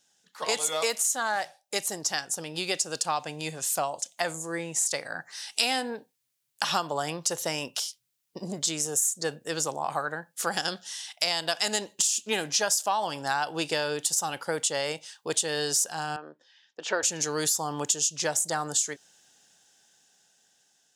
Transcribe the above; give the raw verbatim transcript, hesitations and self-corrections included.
Crawling it's up. it's uh, it's intense. I mean, you get to the top and you have felt every stair, and humbling to think Jesus did. It was a lot harder for him, and uh, and then you know, just following that, we go to Santa Croce, which is um, the church in Jerusalem, which is just down the street.